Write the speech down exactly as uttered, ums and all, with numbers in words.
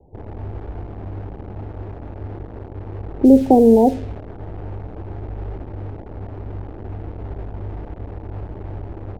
Click on next.